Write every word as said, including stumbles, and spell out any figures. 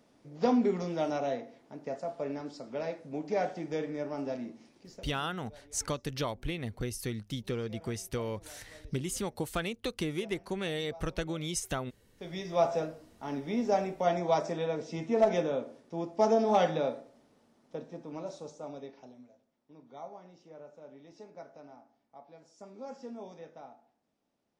Piano, Scott Joplin, questo è il titolo di questo bellissimo cofanetto che vede come protagonista un... वीज वाचल आणि वीज आणि पाणी वाचलेलं शेतीला गेलं तर उत्पादन वाढलं तर ते तुम्हाला स्वस्तामध्ये खायला मिळालं. म्हणून गाव आणि शहराचं रिलेशन करताना आपल्याला संघर्ष न होऊ देता